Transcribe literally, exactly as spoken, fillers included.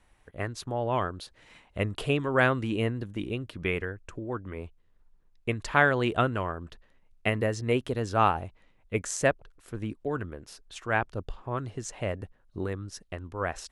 and small arms, and came around the end of the incubator toward me, entirely unarmed and as naked as I, except for the ornaments strapped upon his head, limbs, and breast.